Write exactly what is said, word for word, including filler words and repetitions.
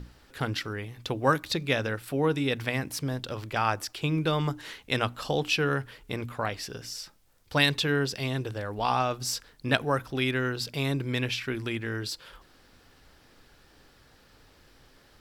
country to work together for the advancement of God's kingdom in a culture in crisis. Planters and their wives, network leaders and ministry leaders